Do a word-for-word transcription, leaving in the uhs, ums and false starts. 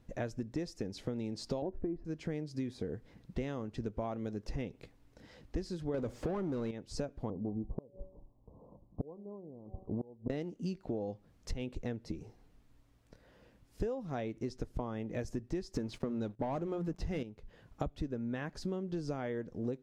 as the distance from the installed face of the transducer down to the bottom of the tank. This is where the four milliamp set point will be placed. four milliamps will then equal tank empty. Fill height is defined as the distance from the bottom of the tank up to the maximum desired liquid